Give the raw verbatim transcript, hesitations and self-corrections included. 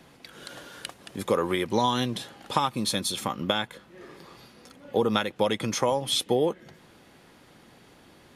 You've got a rear blind, parking sensors front and back, automatic body control, sport,